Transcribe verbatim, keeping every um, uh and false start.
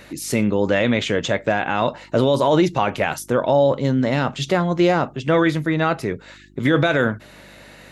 single day. Make sure to check that out, as well as all these podcasts. They're all in the app. Just download the app. There's no reason for you not to. If you're better